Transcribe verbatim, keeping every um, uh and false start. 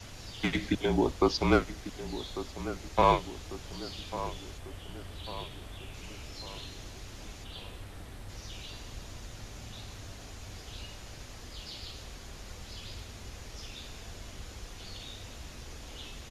फिल्में बहुत पसंद है, फिल्में बहुत पसंद है, हाँ बहुत पसंद है, हाँ बहुत पसंद है, हाँ